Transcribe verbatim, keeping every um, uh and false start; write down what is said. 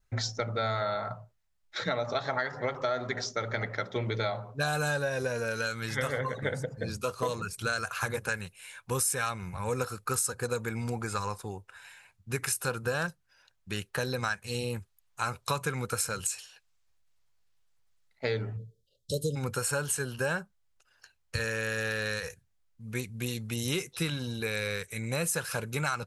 ديكستر ده انا اخر حاجه اتفرجت على ديكستر كان الكرتون بتاعه. لا لا لا لا لا لا، مش ده خالص، مش ده خالص، لا لا، حاجة تانية. بص يا عم، هقول لك القصة كده بالموجز على طول. ديكستر ده بيتكلم عن ايه؟ عن قاتل متسلسل. حلو. قاتل متسلسل ده آه بي بي بيقتل آه الناس الخارجين عن